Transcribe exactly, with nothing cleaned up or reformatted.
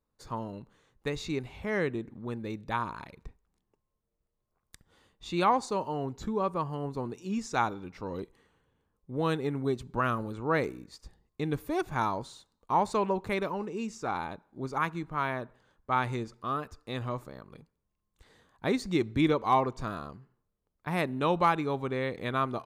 home that she inherited when they died. She also owned two other homes on the east side of Detroit, one in which Brown was raised. In the fifth house, also located on the east side, was occupied by his aunt and her family. I used to get beat up all the time. I had nobody over there, and I'm the